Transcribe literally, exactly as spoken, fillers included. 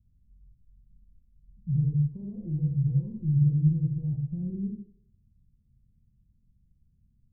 Berlusconi was born into a middle-class family.